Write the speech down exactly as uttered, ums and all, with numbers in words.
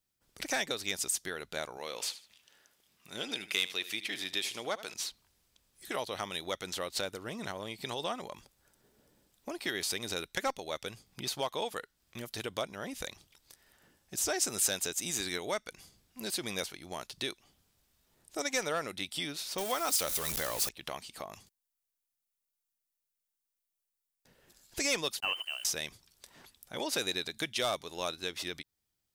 but it kind of goes against the spirit of battle royals. And then the new gameplay features the addition of weapons. You can alter how many weapons are outside the ring and how long you can hold on to them. One curious thing is that to pick up a weapon, you just walk over it. You don't have to hit a button or anything. It's nice in the sense that it's easy to get a weapon, assuming that's what you want to do. Then again, there are no D Qs, so why not start throwing barrels like your Donkey Kong? The game looks the same. I will say they did a good job with a lot of W C W